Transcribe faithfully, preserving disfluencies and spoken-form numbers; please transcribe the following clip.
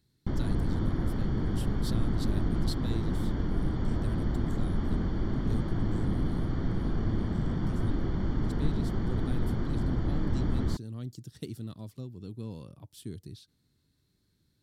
Tijd is een afleiding als we samen zijn met de spelers die daar naartoe gaan en op een leuke manier die gaan. De spelers worden bijna verplicht om al die mensen een handje te geven na afloop, wat ook wel absurd is.